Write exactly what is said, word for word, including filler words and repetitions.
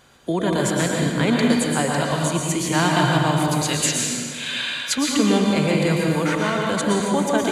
oder das Renteneintrittsalter auf siebzig Jahre heraufzusetzen. Zustimmung erhält der Vorschlag, dass nur vorzeitig